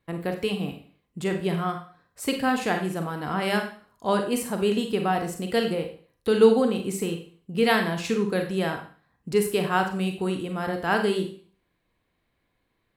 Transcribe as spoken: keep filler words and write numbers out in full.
بیان کرتے ہیں جب یہاں سکھا شاہی زمانہ آیا اور اس حویلی کے وارث نکل گئے تو لوگوں نے اسے گرانا شروع کر دیا، جس کے ہاتھ میں کوئی عمارت آ گئی